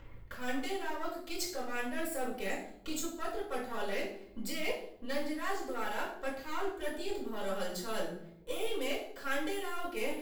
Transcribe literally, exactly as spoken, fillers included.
खांडेरावक किछ कमांडर सबके किछु पत्र पठौलनि जे नंजराज द्वारा पठाओल प्रतीत भ रहल छल। एहि में खांडेराव के